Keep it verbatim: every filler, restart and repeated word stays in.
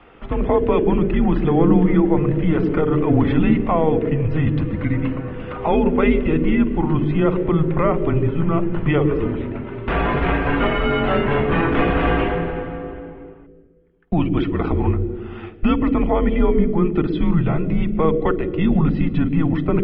پښتونخوا په بنو کې وسلوالو یو امنیتي عسکر وژلی او پنځه ټپي کړي دي او اروپایي اتحادیې پر روسیه خپل پراخ بندیزونه بیا غځولي. اوس بشپړه خبرونه. د پښتونخوا ملي عوامي ګوند تر سیوري لاندې په کوټه کې ولسي جرګې غوښتنه